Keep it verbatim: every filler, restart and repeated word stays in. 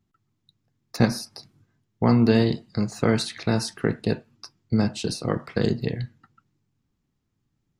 Test, One Day and First Class cricket matches are played here.